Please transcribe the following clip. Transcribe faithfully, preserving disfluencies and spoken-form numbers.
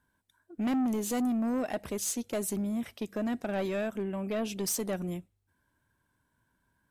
Même les animaux apprécient Casimir qui connaît par ailleurs le langage de ces derniers.